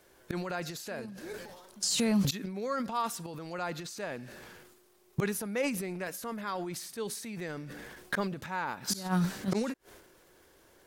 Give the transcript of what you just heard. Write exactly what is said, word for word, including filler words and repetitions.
than what I just said. It's true. More impossible than what I just said. But it's amazing that somehow we still see them come to pass. Yeah. And what